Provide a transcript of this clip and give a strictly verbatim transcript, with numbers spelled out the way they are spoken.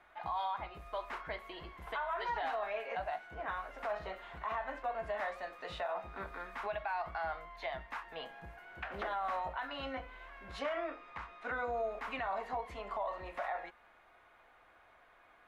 at all? Have you spoke to Chrissy since oh, the show? I'm not annoyed. It's, okay. You know, it's a question. I haven't spoken to her since the show. Mm-mm. What about um, Jim? Me? Jim. No. I mean, Jim, through, you know, his whole team calls me for everything.